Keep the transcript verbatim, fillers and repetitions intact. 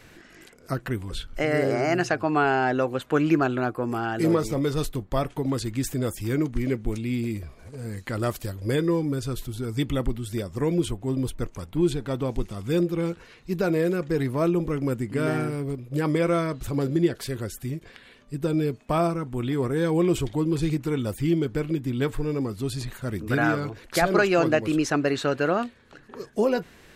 Ακριβώς. Ε, ένας ακόμα λόγος, πολύ μάλλον ακόμα λόγος. Είμαστε μέσα στο πάρκο μας εκεί στην Αθιένου που είναι πολύ ε, καλά φτιαγμένο, μέσα στους, δίπλα από τους διαδρόμους, ο κόσμος περπατούσε κάτω από τα δέντρα. Ήταν ένα περιβάλλον πραγματικά, ναι. Μια μέρα θα μας μείνει αξέχαστη. Ήταν πάρα πολύ ωραία. Όλος ο κόσμος έχει τρελαθεί. Με παίρνει τηλέφωνο να μας δώσει συγχαρητήρια. Ποια προϊόντα κόσμος τιμήσαν περισσότερο? Όλα